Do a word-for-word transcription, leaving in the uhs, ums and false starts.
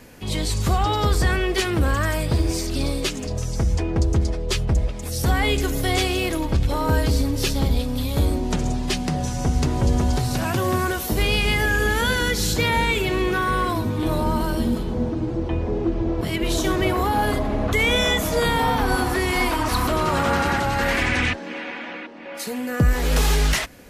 Just crawls under my skin. It's like a fatal poison setting in. 'Cause I don't wanna feel ashamed no more. Baby, show me what this love is for tonight.